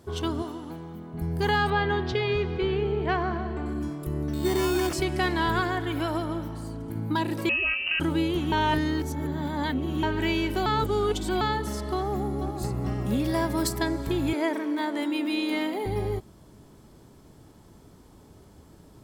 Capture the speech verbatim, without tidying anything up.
Grábano chivia, grillos y canarios, martillo, alzan y abrido abusos ascos, y la voz tan tierna de mi bien.